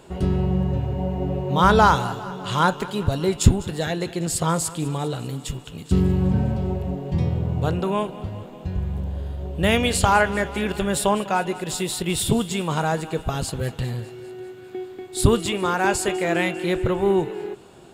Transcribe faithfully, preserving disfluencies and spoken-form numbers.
माला हाथ की भले छूट जाए लेकिन सांस की माला नहीं छूटनी चाहिए। बंधुओं, नैमिषारण्य तीर्थ में शौनकादिक ऋषि श्री सूत जी महाराज के पास बैठे हैं। सूत जी महाराज से कह रहे हैं कि प्रभु